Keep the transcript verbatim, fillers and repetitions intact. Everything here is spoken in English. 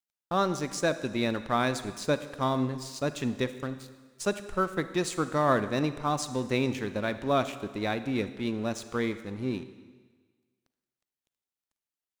Hans accepted the enterprise with such calmness, such indifference, such perfect disregard of any possible danger that I blushed at the idea of being less brave than he.